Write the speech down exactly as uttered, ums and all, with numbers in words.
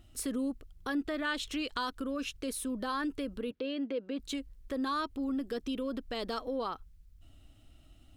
सरूप अंतर्राश्ट्री आक्रोश ते सूडान ते ब्रिटेन दे बिच्च तनाऽपूर्ण गतिरोध पैदा होआ।